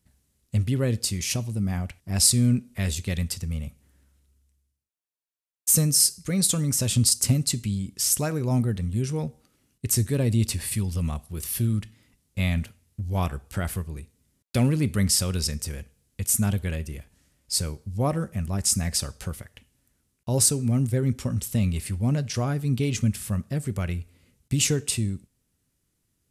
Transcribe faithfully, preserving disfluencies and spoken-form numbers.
and be ready to shuffle them out as soon as you get into the meeting. Since brainstorming sessions tend to be slightly longer than usual, it's a good idea to fuel them up with food and water preferably. Don't really bring sodas into it. It's not a good idea. So water and light snacks are perfect. Also, one very important thing, if you want to drive engagement from everybody, be sure to